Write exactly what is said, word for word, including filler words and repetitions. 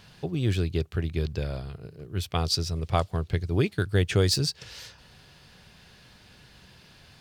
We usually get pretty good uh, responses on the popcorn pick of the week, or great choices.